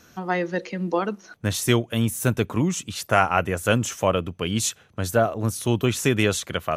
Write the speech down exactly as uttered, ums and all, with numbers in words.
não vai haver quem borde. Nasceu em Santa Cruz e está há dez anos fora do país, mas já lançou dois C Ds gravados